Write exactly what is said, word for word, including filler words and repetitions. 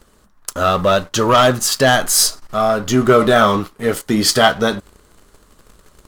Uh, but derived stats uh, do go down if the stat that